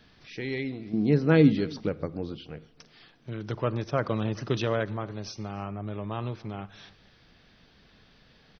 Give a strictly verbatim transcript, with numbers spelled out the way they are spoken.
się jej nie znajdzie w sklepach muzycznych. Dokładnie tak. Ona nie tylko działa jak magnes na, na melomanów, na